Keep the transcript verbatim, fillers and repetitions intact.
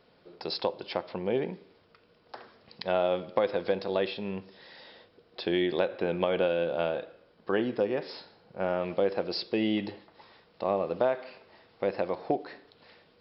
to stop the truck from moving. Uh, both have ventilation to let the motor uh, breathe, I guess. Um, both have a speed dial at the back. Both have a hook